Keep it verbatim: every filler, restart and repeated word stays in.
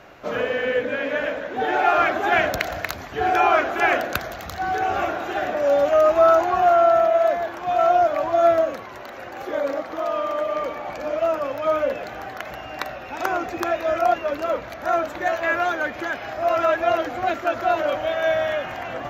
How to get there on your cat? All I know is West I've got to win!